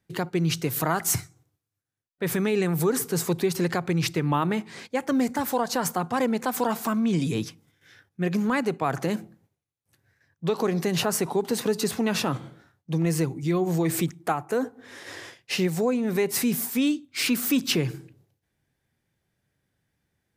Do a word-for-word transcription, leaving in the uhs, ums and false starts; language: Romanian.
ca pe niște frați, pe femeile în vârstă sfătuiește-le ca pe niște mame. Iată metafora aceasta, apare metafora familiei. Mergând mai departe, doi Corinteni șase cu optsprezece spune așa, Dumnezeu, eu voi fi tată și voi veți fi fii și fiice.